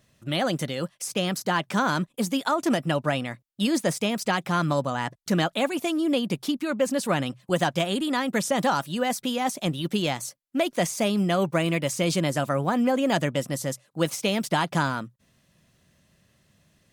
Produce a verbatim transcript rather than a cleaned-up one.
Mailing to do, Stamps dot com is the ultimate no-brainer. Use the Stamps dot com mobile app to mail everything you need to keep your business running with up to eighty-nine percent off U S P S and U P S. Make the same no-brainer decision as over one million other businesses with Stamps dot com.